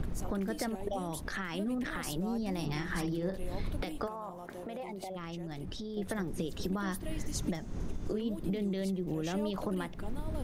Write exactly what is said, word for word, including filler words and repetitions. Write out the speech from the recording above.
คนก็จะมาหลอกขายนู่นขายนี่อะไรนะขายเยอะแต่ก็ไม่ได้อันตรายเหมือนที่ฝรั่งเศสที่ว่าแบบอุ้ยเดินเดินอยู่แล้วมีคนมา